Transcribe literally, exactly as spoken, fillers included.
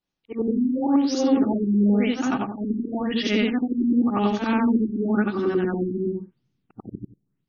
Aufgaben